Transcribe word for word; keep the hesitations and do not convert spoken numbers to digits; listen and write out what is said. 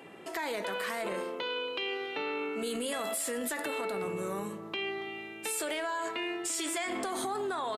世界へと帰る。耳をつんざくほどの無音。それは自然と本能を